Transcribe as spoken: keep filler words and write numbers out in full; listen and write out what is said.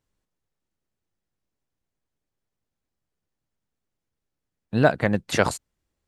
لا، كانت شخص